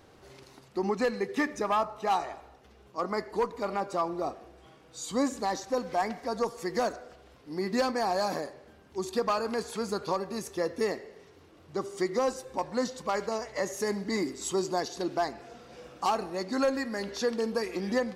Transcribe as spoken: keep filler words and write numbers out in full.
तो मुझे लिखित जवाब क्या आया, और मैं कोट करना चाहूंगा, स्विस नेशनल बैंक का जो फिगर मीडिया में आया है उसके बारे में स्विस अथॉरिटीज कहते हैं, the figures published by the S N B, Swiss national bank, are regularly mentioned in the Indian